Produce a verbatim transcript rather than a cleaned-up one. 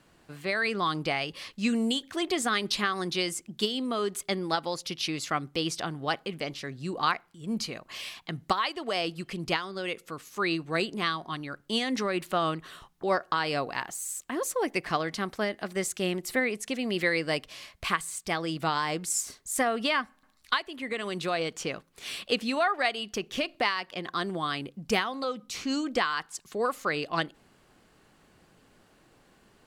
Very long day, uniquely designed challenges, game modes, and levels to choose from based on what adventure you are into. And by the way, you can download it for free right now on your Android phone or iOS. I also like the color template of this game. It's very, it's giving me very like pastel-y vibes. So yeah, I think you're going to enjoy it too. If you are ready to kick back and unwind, download Two Dots for free on